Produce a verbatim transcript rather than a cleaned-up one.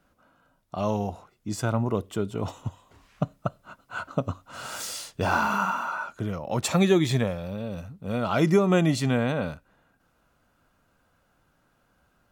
아우, 이 사람을 어쩌죠. 야, 그래요. 어, 창의적이시네. 네, 아이디어맨이시네.